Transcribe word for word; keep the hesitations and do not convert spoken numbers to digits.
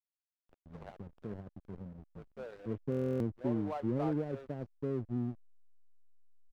I'm so happy for him. We're so happy. The only White Sox jersey